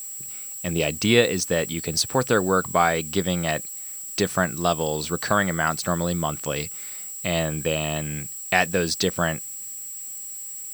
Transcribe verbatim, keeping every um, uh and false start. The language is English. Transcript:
And the idea is that you can support their work by giving at different levels, recurring amounts, normally monthly. And then at those different